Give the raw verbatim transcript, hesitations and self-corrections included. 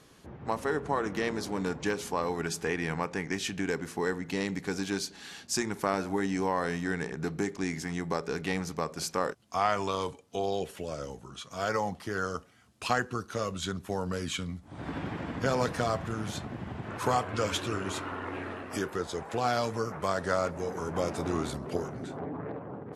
My favorite part of the game is when the jets fly over the stadium. I think they should do that before every game because it just signifies where you are and you're in the big leagues and you're about the game's about to start. I love all flyovers. I don't care. Piper Cubs in formation, helicopters, crop dusters. If it's a flyover, by God, what we're about to do is important.